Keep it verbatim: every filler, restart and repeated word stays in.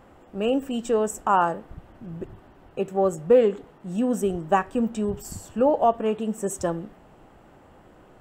Main features are it was built using vacuum tube slow operating system,